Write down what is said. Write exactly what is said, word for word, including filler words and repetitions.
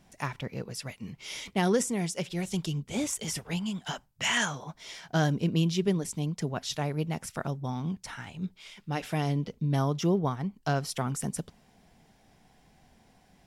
after it was written. Now, listeners, if you're thinking this is ringing a bell, um, it means you've been listening to What Should I Read Next for a long time. My friend Mel Jewel Wan of Strong Sense of